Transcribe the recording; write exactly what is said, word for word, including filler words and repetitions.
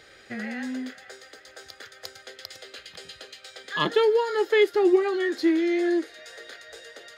I don't wanna face the world in tears.